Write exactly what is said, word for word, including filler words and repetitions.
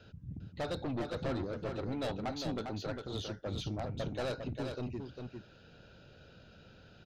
Cada convocatòria determina el màxim de contractes a subvencionar per cada tipus d'entitat.